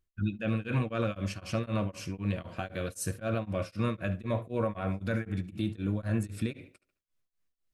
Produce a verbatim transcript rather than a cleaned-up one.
ده من غير مبالغه، مش عشان انا برشلوني او حاجه، بس فعلا برشلونه مقدمه كوره مع المدرب الجديد اللي هو هانزي فليك.